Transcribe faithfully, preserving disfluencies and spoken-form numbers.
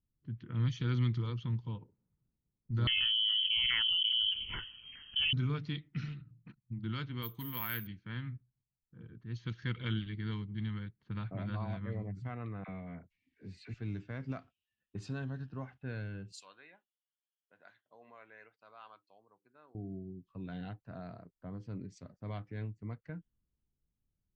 بتبقى ماشية لازم تبقى لابسة نقاب. ده دلوقتي دلوقتي بقى كله عادي، فاهم؟ آه، تحس الخير قل كده والدنيا بقت سلاح مداح زي انا ما ايوه انا بنقول. فعلا انا الصيف اللي فات، لا، السنه اللي فاتت رحت السعوديه. كانت آخر- اول مره ليا رحت بقى، عملت عمره وكده وخل يعني قعدت بتاع مثلا سبع ايام في مكه.